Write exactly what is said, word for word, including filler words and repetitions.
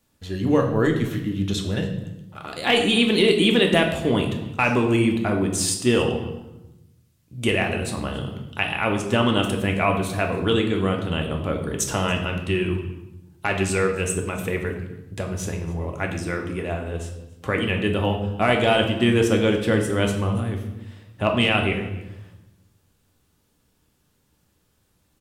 So you weren't worried? You figured you'd just win it? I, I even even at that point, I believed I would still get out of this on my own. I, I was dumb enough to think I'll just have a really good run tonight on poker. It's time. I'm due. I deserve this. That's my favorite, dumbest thing in the world. I deserve to get out of this. Pray, you know, did the whole, all right, God, if you do this, I'll go to church the rest of my life. Help me out here.